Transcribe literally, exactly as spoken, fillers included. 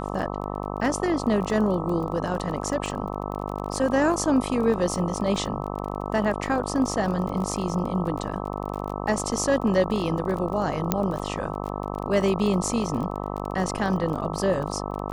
that, as there is no general rule without an exception, so there are some few rivers in this nation that have trouts and salmon in season in winter, as 'tis certain there be in the River Wye in Monmouthshire, where they be in season, as Camden observes,